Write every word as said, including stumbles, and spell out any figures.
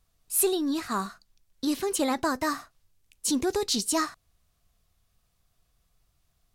司令你好，野风前来报道，请多多指教。